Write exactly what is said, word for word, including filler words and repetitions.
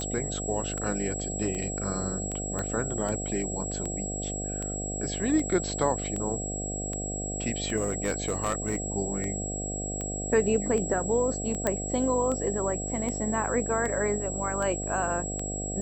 was playing squash earlier today, and my friend and I play once a week. It's really good stuff, you know. Keeps your gets your heart rate going. So do you play doubles? Do you play singles? Is it like tennis in that regard, or is it more like uh